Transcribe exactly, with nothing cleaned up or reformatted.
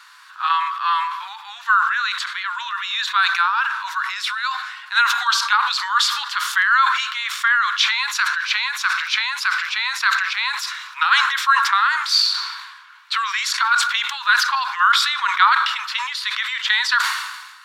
um, um, over really to be a ruler to be used by God over Israel. And then, of course, God was merciful to Pharaoh. He gave Pharaoh chance after chance after chance after chance after chance, nine different times to release God's people. That's called mercy, when God continues to give you chance after